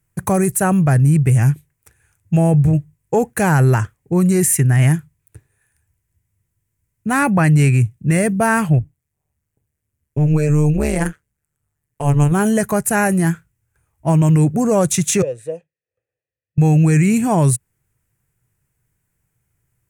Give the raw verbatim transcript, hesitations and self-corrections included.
mmekọrịta mba na ibe ha ma ọ bụ oke ala onye si na ya. N'agbanyeghị na ebe ahụ o nwere onwe ya, ọ nọ na nlekọta anya, ọ nọ n'okpuru ọchịchị ọzọ, ma o nwere ihe ọzọ